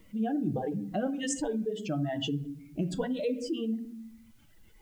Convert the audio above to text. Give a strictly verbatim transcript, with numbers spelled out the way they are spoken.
the enemy, buddy. And let me just tell you this, Joe Manchin. In twenty eighteen,